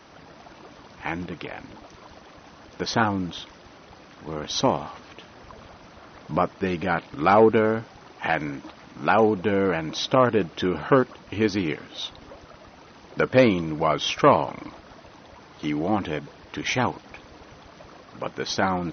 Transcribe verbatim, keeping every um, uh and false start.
and again. The sounds were soft, but they got louder and louder and started to hurt his ears. The pain was strong. He wanted to shout, but the sound